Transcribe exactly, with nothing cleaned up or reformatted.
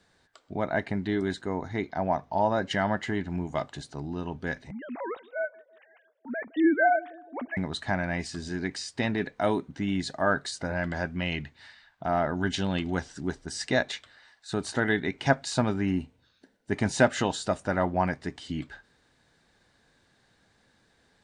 what I can do is go, hey, I want all that geometry to move up just a little bit. I think it was kind of nice is it extended out these arcs that I had made uh, originally with with the sketch. So it started, it kept some of the the conceptual stuff that I wanted to keep.